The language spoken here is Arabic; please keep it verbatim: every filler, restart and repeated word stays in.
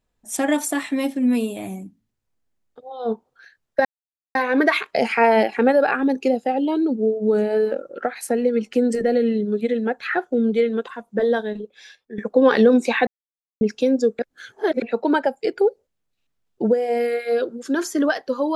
تصرف صح مية في المية يعني. اه. فحماده ح- ح- حماده بقى عمل كده فعلا، وراح سلم الكنز ده للمدير المتحف، ومدير المتحف بلغ ال- الحكومه، قال لهم في حد من الكنز وكده. الحكومه كافئته، و... وفي نفس الوقت هو